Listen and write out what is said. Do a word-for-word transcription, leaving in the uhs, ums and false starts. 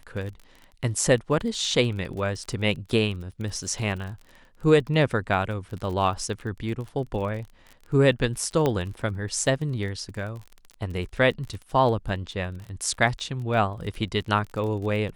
could, and said what a shame it was to make game of Missus Hannah, who had never got over the loss of her beautiful boy, who had been stolen from her seven years ago, and they threatened to fall upon Jem and scratch him well if he did not go away at